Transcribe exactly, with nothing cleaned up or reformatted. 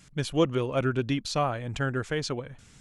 Miss Woodville uttered a deep sigh and turned her face away.